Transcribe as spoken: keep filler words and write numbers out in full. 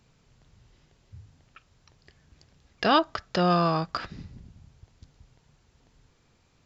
так так